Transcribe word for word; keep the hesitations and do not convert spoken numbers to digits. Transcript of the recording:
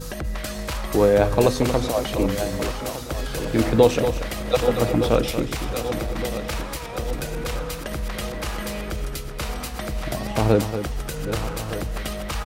وهخلص يوم خمسة وعشرين، يوم حداشر خمسة وعشرين شهر